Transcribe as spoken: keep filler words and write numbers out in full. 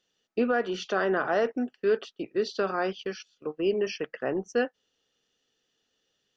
Über die Steiner Alpen führt die österreichisch-slowenische Grenze.